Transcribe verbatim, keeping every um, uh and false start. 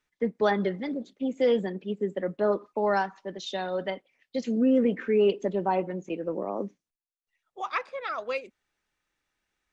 this blend of vintage pieces and pieces that are built for us for the show that just really create such a vibrancy to the world. Well, I cannot wait